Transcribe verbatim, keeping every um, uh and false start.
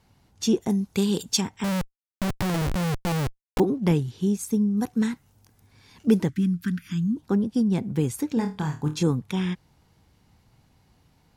tri ân thế hệ cha anh cũng đầy hy sinh mất mát. Biên tập viên Vân Khánh có những ghi nhận về sức lan tỏa của trường ca